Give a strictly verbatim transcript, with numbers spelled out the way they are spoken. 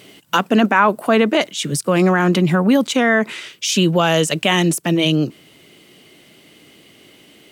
up and about quite a bit. She was going around in her wheelchair. She was, again, spending